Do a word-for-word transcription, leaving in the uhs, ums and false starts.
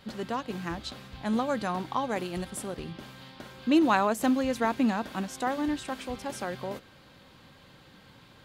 to the docking hatch and lower dome already in the facility. Meanwhile, assembly is wrapping up on a Starliner structural test article